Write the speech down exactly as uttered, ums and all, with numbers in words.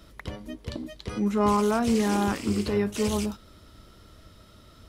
Donc genre là, il y a une bouteille à peau Robert.